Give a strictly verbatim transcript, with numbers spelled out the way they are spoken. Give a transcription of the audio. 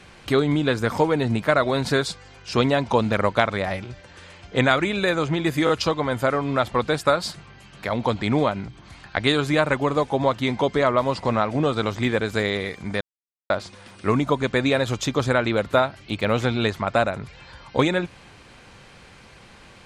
que hoy miles de jóvenes nicaragüenses sueñan con derrocarle a él. En abril de dos mil dieciocho comenzaron unas protestas que aún continúan. Aquellos días recuerdo cómo aquí en COPE hablamos con algunos de los líderes de, de las... Lo único que pedían esos chicos era libertad y que no les mataran. Hoy en el